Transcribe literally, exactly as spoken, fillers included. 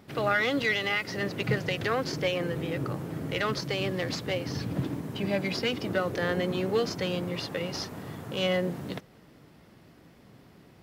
People are injured in accidents because they don't stay in the vehicle. They don't stay in their space. If you have your safety belt on, then you will stay in your space. And